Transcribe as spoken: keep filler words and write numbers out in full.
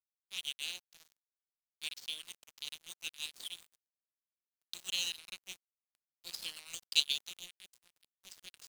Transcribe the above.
caminata, personas que queremos tener su dura adelante, pues según lo que yo tenía que hacer, pues bueno,